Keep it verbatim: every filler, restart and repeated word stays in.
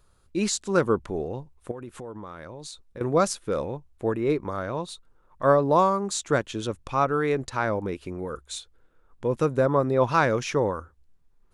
East Liverpool, forty-four miles, and Westville, forty-eight miles, are long stretches of pottery and tile-making works, both of them on the Ohio shore.